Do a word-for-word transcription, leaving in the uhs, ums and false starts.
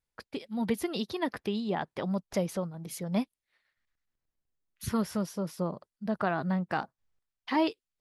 くて、もう別に生きなくていいやって思っちゃいそうなんですよね。そうそうそうそう。だからなんか、体、